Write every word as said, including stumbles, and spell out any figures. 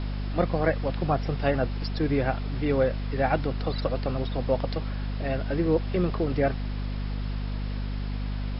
marka hore waad ku mahadsan tahay inaad studio-ha V O A idaacadda toos socoto nagu soo booqato adigoo iminka un diyaar